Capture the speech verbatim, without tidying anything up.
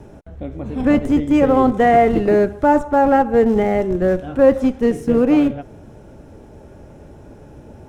Petite hirondelle passe par la venelle, petite souris